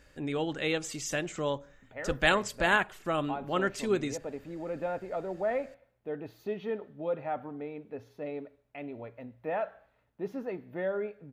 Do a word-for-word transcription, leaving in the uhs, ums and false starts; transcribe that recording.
in the old A F C Central to bounce back from one or two of these. But if he would have done it the other way, their decision would have remained the same anyway. And that this is a very